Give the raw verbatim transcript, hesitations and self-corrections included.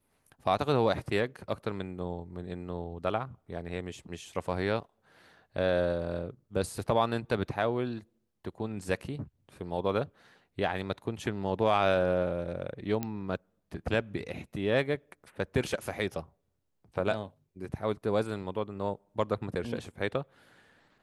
فاعتقد هو احتياج اكتر منه من انه دلع، يعني هي مش مش رفاهية. آه بس طبعا انت بتحاول تكون ذكي في الموضوع ده، يعني ما تكونش الموضوع آه يوم ما تتلبي احتياجك فترشق في حيطة. فلا، اه. بتحاول توازن الموضوع ده ان هو برضك ما ترشقش في حيطة.